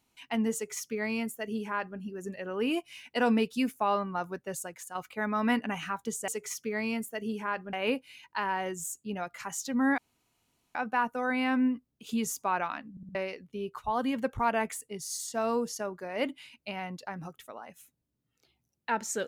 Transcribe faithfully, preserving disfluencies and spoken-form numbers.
and this experience that he had when he was in Italy, it'll make you fall in love with this like self-care moment. And I have to say, this experience that he had when I, as, you know, a customer of Bathorium, he's spot on. The, the quality of the products is so, so good, and I'm hooked for life. Absolutely.